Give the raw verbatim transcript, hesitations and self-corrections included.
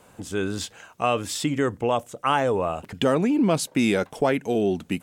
of Cedar Bluff, Iowa. Darlene must be uh, quite old because